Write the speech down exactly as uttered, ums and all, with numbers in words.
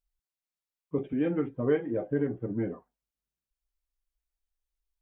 Construyendo el saber y hacer enfermero.